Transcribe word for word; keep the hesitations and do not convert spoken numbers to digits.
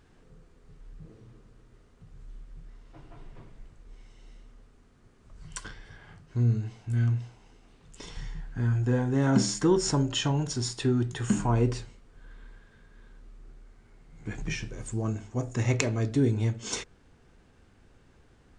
Hmm, yeah. Uh, there, there are still some chances to, to fight. Bishop f one. What the heck am I doing here?